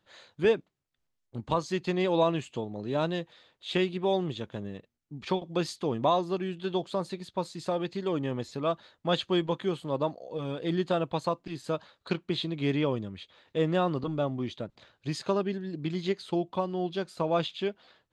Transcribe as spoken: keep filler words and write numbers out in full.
Ve pas yeteneği olağanüstü olmalı. Yani şey gibi olmayacak hani, çok basit oyun. Bazıları yüzde doksan sekiz pas isabetiyle oynuyor mesela. Maç boyu bakıyorsun adam e, elli tane pas attıysa kırk beşini geriye oynamış. E ne anladım ben bu işten? Risk alabilecek, soğukkanlı olacak, savaşçı